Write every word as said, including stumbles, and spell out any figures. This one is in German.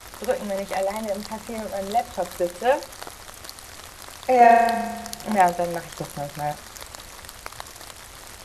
drücken, wenn ich alleine im Café mit meinem Laptop sitze. Äh, ja, und dann mache ich das manchmal.